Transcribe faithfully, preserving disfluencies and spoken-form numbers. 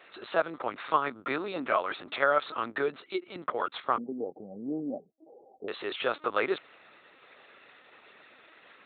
seven point five billion dollars in tariffs on goods it imports from the European Union. This is just the latest.